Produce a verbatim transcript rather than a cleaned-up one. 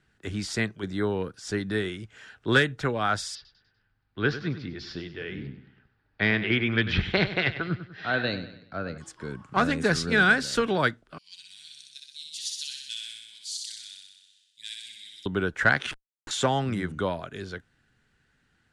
he sent with your C D led to us listening to your C D and eating the jam. I think I think it's good. I, I think, think that's, really you know, it's sort of like you just don't know what's going to, you know, give you a little bit of traction. The song you've got is a